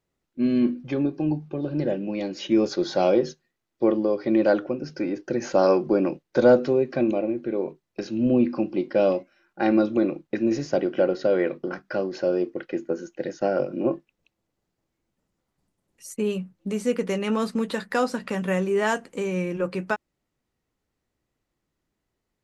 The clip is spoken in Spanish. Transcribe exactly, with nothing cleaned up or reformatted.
Mm, yo me pongo por lo general muy ansioso, ¿sabes? Por lo general cuando estoy estresado, bueno, trato de calmarme, pero es muy complicado. Además, bueno, es necesario, claro, saber la causa de por qué estás estresado, ¿no? Sí, dice que tenemos muchas causas que en realidad eh, lo que pasa